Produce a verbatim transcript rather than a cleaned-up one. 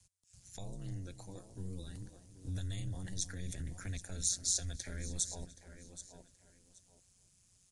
Following the court ruling, the name on his grave in Krynica's cemetery was altered.